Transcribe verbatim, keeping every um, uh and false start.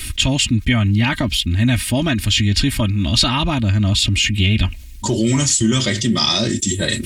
Torsten Bjørn Jacobsen. Han er formand for Psykiatrifonden, og så arbejder han også som psykiater. Corona fylder rigtig meget i de her